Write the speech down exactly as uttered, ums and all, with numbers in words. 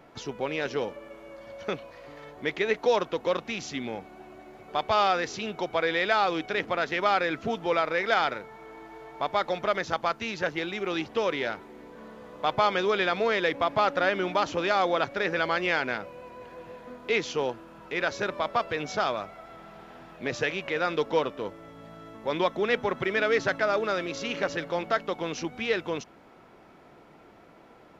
suponía yo. Me quedé corto, cortísimo. Papá de cinco para el helado y tres para llevar el fútbol a arreglar. Papá, comprame zapatillas y el libro de historia. Papá, me duele la muela y papá, tráeme un vaso de agua a las tres de la mañana. Eso era ser papá, pensaba. Me seguí quedando corto. Cuando acuné por primera vez a cada una de mis hijas, el contacto con su piel, con su...